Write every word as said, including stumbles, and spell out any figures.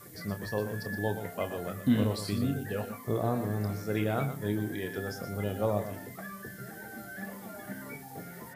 som napísal dokonca blog o favele, mm. o Rossini, ide o áno, áno. Z Ria, je teda samozrejme veľa tých